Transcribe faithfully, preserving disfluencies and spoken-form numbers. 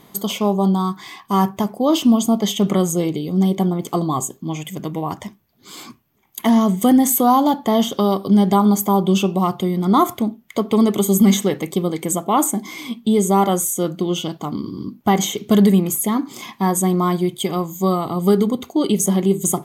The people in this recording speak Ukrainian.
розташована. А також можна знати, що Бразилію, в неї там навіть алмази можуть видобувати. Венесуела теж недавно стала дуже багатою на нафту, тобто вони просто знайшли такі великі запаси, і зараз дуже там перші, передові місця займають в видобутку і взагалі в запасі.